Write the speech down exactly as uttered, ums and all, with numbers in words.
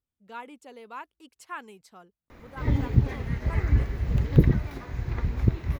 गाड़ी चलयबाक इच्छा नहि छल मुदा हमरा करब पड़ि गेल।